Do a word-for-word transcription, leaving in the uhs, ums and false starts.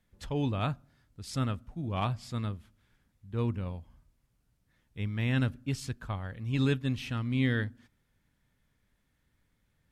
Tola, the son of Puah, son of Dodo, a man of Issachar, and he lived in Shamir.